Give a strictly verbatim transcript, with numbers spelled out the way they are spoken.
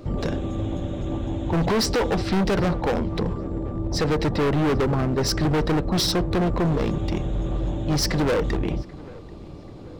Con questo ho finito il racconto. Se avete teorie o domande scrivetele qui sotto nei commenti. Iscrivetevi.